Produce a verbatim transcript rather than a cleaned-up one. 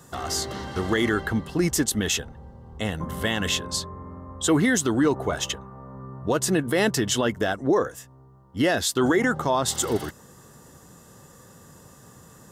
The Raider completes its mission and vanishes. So here's the real question. What's an advantage like that worth? Yes, the Raider costs over